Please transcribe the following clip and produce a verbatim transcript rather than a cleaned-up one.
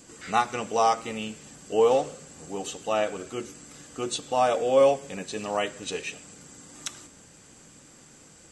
not going to block any oil. We'll supply it with a good, good supply of oil, and it's in the right position.